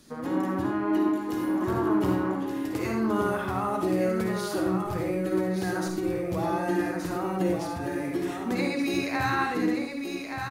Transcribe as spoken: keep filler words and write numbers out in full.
In my heart there is some pain. Don't ask me why, I can't explain. Maybe I didn't.